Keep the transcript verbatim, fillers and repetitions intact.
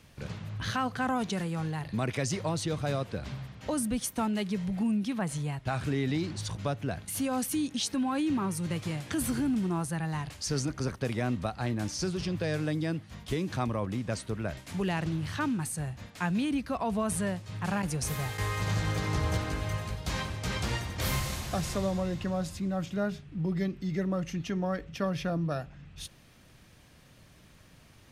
Xalqaro jarayonlar. Markaziy Osiyo hayoti. O'zbekistondagi bugungi vaziyat. Tahliliy suhbatlar. Siyosiy, ijtimoiy mavzudagi qizg'in munozaralar. Sizni qiziqtirgan va aynan siz uchun tayyorlangan keng qamrovli dasturlar. Bularning hammasi Amerika ovozi radiosida. Assalomu alaykum aziz tinglovchilar. Bugun yigirma uchinchi may chorshanba.